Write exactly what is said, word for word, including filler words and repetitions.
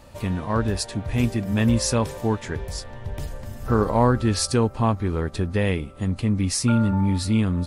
an artist who painted many self-portraits. Her art is still popular today and can be seen in museums,